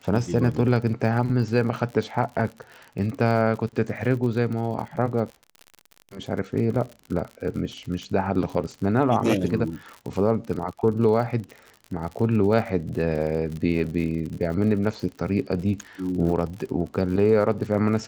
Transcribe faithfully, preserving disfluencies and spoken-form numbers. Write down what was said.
فناس دي تانية برضه. تقول لك انت يا عم ازاي ما خدتش حقك، انت كنت تحرجه زي ما هو احرجك، مش عارف ايه. لا لا، مش مش ده حل خالص، لان انا لو عملت كده جدا. وفضلت مع كل واحد مع كل واحد آه، بي بي بيعملني بنفس الطريقة دي، مم. ورد وكان ليا رد فعل، ما انا